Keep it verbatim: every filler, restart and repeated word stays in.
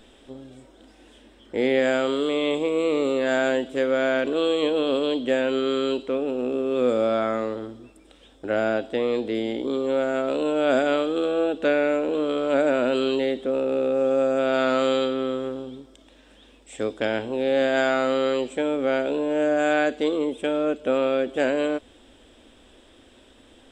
Yamihi achavanu yujantu rati diwatanditu sukahang subhati soto